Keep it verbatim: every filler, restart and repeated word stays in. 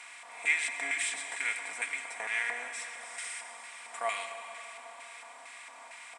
His goose is cooked. Does that mean ten arrows? Probably.